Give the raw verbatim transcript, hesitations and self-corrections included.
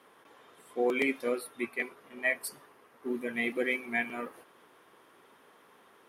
Foley thus became annexed to the neighbouring manor.